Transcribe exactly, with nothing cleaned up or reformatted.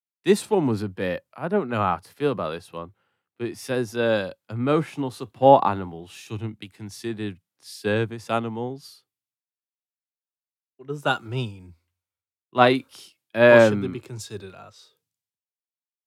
This one was a bit I don't know how to feel about this one, but it says, uh, "Emotional support animals shouldn't be considered service animals." What does that mean? Like, What should they be um considered as?